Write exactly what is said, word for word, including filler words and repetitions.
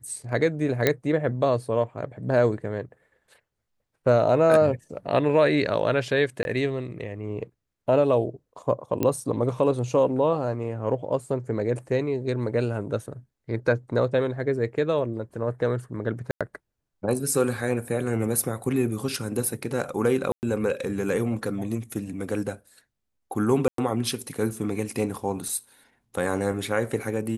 بس الحاجات دي الحاجات دي بحبها الصراحة، بحبها قوي كمان. فانا انا رايي او انا شايف تقريبا يعني، انا لو خ- خلصت لما اجي اخلص ان شاء الله يعني هروح اصلا في مجال تاني غير مجال الهندسه. انت ناوي تعمل حاجه زي كده ولا انت ناوي تكمل في المجال بتاعك؟ أنا عايز بس اقول لك حاجه، انا فعلا انا بسمع كل اللي بيخشوا هندسه كده قليل قوي لما اللي الاقيهم مكملين في المجال ده. كلهم بقوا عاملين شيفت كارير في مجال تاني خالص. فيعني انا مش عارف إيه الحاجه دي